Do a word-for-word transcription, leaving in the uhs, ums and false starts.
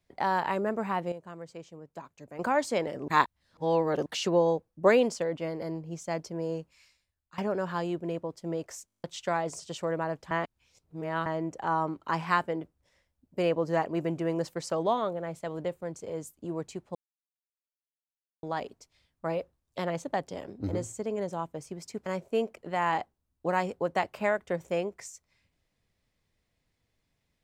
Uh, I remember having a conversation with Doctor Ben Carson, a actual brain surgeon, and he said to me, I don't know how you've been able to make such strides in such a short amount of time. And um, I haven't been able to do that. We've been doing this for so long. And I said, well, the difference is you were too polite, right? And I said that to him. Mm-hmm. And as sitting in his office, he was too. And I think that what I what that character thinks